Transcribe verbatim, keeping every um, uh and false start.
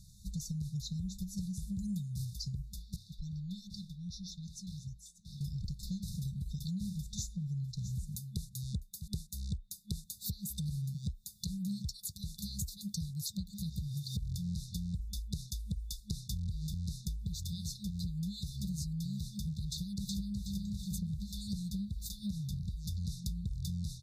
В der Sommerwäsche stützen das Familienmädchen. Die Pandemie hat die Branche schwer zugesetzt, aber auch der Krieg wird den Vereinen auf die Spuren hinterlassen. Fast Normal, der Realitätspodcast von David Schmidt-Leppert. Die Sprecher und Pionier, Visionär und entscheidend für eine Personalrede Fragen.